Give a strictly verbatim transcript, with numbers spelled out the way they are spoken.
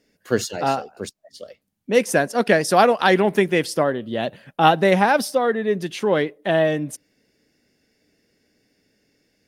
Precisely. Uh, precisely. Makes sense. Okay. So I don't, I don't think they've started yet. Uh, they have started in Detroit, and